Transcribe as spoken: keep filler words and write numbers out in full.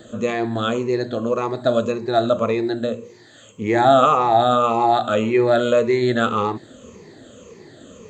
അധ്യായം മാഇദയിലെ തൊണ്ണൂറാമത്തെ വചനത്തിൽ അല്ലാഹ് പറയുന്നുണ്ട്, യാ അയ്യുഹല്ലദീന ആമനൂ